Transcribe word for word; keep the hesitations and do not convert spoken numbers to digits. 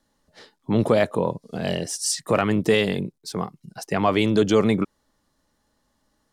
Comunque ecco, eh, sicuramente insomma stiamo avendo giorni